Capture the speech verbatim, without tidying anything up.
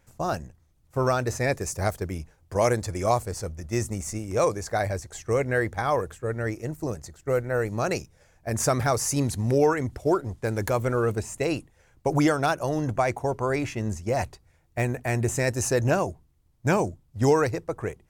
fun for Ron DeSantis to have to be brought into the office of the Disney C E O. This guy has extraordinary power, extraordinary influence, extraordinary money, and somehow seems more important than the governor of a state. But we are not owned by corporations yet. And, and DeSantis said, no, no, you're a hypocrite.